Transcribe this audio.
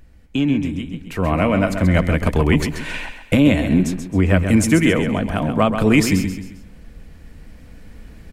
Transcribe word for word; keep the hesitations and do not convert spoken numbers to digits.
Indie Toronto, and that's coming up in a couple of weeks. And we have in studio my pal Rob Calisi.